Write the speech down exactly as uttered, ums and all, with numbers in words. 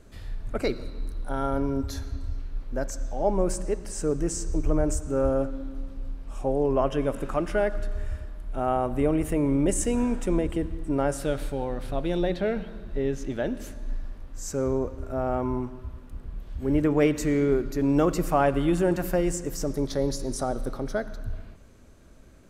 Okay, and that's almost it. So this implements the whole logic of the contract. Uh, the only thing missing to make it nicer for Fabian later is events. So um, we need a way to, to notify the user interface if something changed inside of the contract.